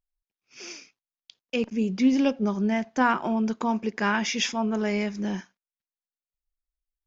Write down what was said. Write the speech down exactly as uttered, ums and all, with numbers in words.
Ik wie dúdlik noch net ta oan de komplikaasjes fan de leafde.